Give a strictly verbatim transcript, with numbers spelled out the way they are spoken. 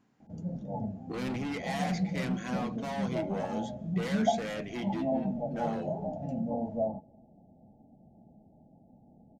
When he asked him how tall he was, Dare said he didn't know.